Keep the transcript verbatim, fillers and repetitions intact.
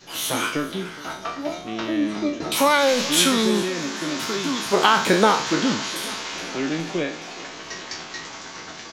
Soft turkey. And trying to produce what I cannot produce. Put it in quick.